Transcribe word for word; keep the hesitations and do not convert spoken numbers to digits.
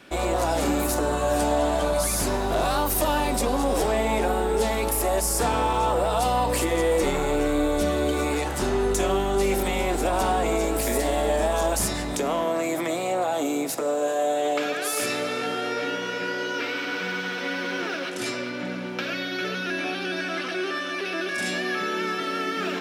I'll find a way to make this all okay. Don't leave me like this. Don't leave me lifeless.